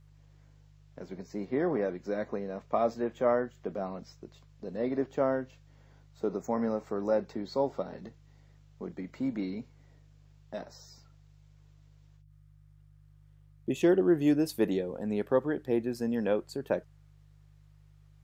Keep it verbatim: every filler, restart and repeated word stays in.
As we can see here, we have exactly enough positive charge to balance the, the negative charge. So the formula for lead two sulfide would be P b S. Be sure to review this video and the appropriate pages in your notes or text.